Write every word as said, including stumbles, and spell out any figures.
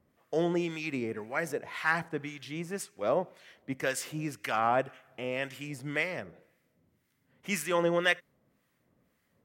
only mediator. Why does it have to be Jesus? Well, because he's God and he's man. He's the only one that